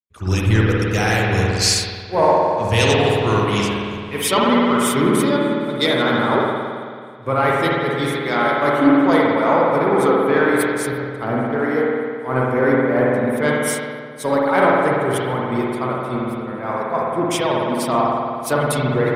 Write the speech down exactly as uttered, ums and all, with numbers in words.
cool in here, but the guy was well available for a reason. If somebody pursues him, again, I'm out. But I think that he's a guy, like he played well, but it was a very specific time period on a very bad defense. So, like, I don't think there's going to be a ton of teams that are now like, oh, Duke Shelton, we saw seventeen great